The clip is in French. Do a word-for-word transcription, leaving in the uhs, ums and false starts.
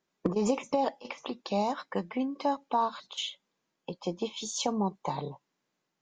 Des experts expliquèrent que Günther Parche était déficient mental.